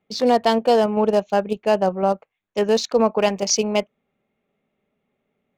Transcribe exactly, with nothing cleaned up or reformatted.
És una tanca de mur de fàbrica de bloc de dos coma quaranta-cinc metres d'alçada.